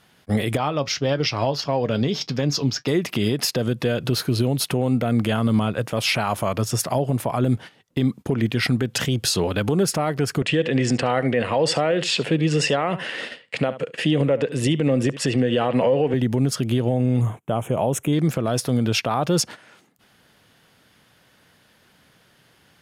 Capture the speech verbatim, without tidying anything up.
Egal ob schwäbische Hausfrau oder nicht, wenn es ums Geld geht, da wird der Diskussionston dann gerne mal etwas schärfer. Das ist auch und vor allem im politischen Betrieb so. Der Bundestag diskutiert in diesen Tagen den Haushalt für dieses Jahr. Knapp vierhundertsiebenundsiebzig Milliarden Euro will die Bundesregierung dafür ausgeben, für Leistungen des Staates.